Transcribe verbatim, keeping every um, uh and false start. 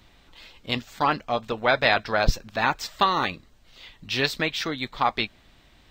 in front of the web address, that's fine. Just make sure you copy